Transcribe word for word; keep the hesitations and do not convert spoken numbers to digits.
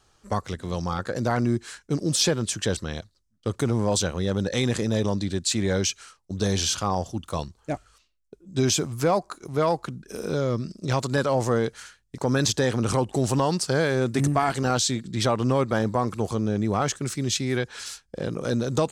makkelijker wil maken. En daar nu een ontzettend succes mee hebt. Dat kunnen we wel zeggen. Want jij bent de enige in Nederland die dit serieus op deze schaal goed kan. Ja. Dus welk, welk uh, je had het net over, je kwam mensen tegen met een groot convenant. Hè, dikke mm. pagina's, die, die zouden nooit bij een bank nog een uh, nieuw huis kunnen financieren. En, en dat,